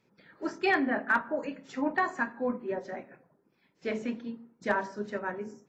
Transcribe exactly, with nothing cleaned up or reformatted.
उसके अंदर आपको एक छोटा सा कोड दिया जाएगा, जैसे कि चार सौ चवालीस,